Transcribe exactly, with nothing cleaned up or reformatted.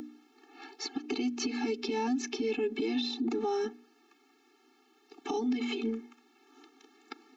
смотреть Тихоокеанский рубеж два. Полный фильм.